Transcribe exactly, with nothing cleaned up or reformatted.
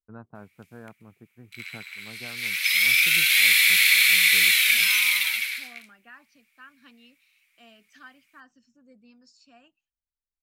Üstüne felsefe yapma fikri hiç aklıma gelmemişti. Nasıl bir felsefe öncelikle? Ya sorma gerçekten hani e, tarih felsefesi dediğimiz şey